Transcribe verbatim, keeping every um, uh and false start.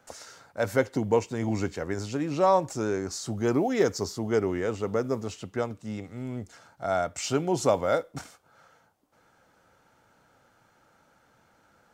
efekty uboczne ich użycia. Więc jeżeli rząd sugeruje, co sugeruje, że będą te szczepionki mm, e, przymusowe,